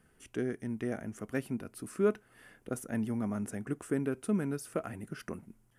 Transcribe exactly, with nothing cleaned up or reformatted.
in der ein Verbrechen dazu führt, dass ein junger Mann sein Glück findet, zumindest für einige Stunden.